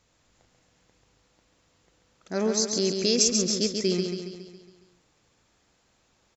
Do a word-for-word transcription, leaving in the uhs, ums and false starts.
русские песни хиты